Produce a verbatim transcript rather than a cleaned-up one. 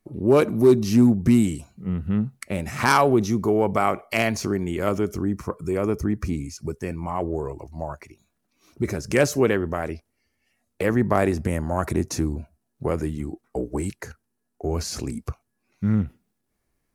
what would you be? Mm-hmm. And how would you go about answering the other three, the other three P's within my world of marketing? Because guess what, everybody? Everybody's being marketed to, whether you awake or asleep. Mm.